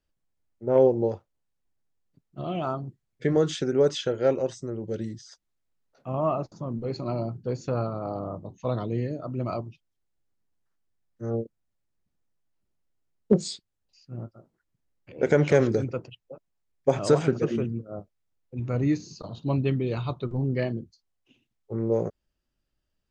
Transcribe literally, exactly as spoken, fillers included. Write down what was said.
لا والله. اه يا عم. في ماتش دلوقتي شغال ارسنال وباريس. اه اصلا باريس انا كنت لسه بتفرج عليه قبل ما قبل. آه. بس ده كام كام شفت ده؟ انت التشكيلة؟ آه، واحد صفر واحد صفر. لباريس. ال- الباريس عثمان ديمبلي حط جون جامد. والله.